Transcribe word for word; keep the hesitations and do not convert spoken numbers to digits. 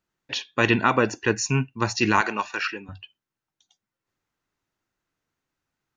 bei den Arbeitsplätzen, was die Lage noch verschlimmert.